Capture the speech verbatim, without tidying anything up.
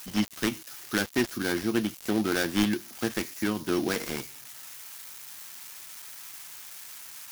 district placé sous la juridiction de la ville-préfecture de Weihai.